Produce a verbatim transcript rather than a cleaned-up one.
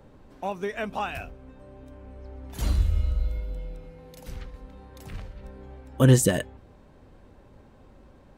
of the Empire. What is that?